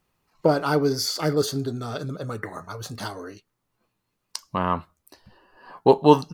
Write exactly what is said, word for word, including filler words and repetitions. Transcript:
But I was I listened in uh, in, in my dorm. I was in Towery. Wow. Well, well,